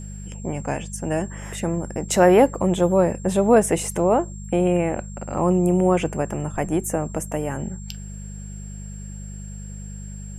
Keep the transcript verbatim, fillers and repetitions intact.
мне кажется, да. В общем, человек, он живое, живое существо, и он не может в этом находиться постоянно.